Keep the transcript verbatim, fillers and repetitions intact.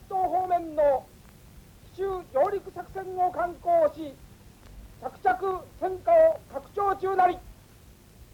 東方面の奇襲上陸作戦を敢行し、着々戦果を拡張中なり。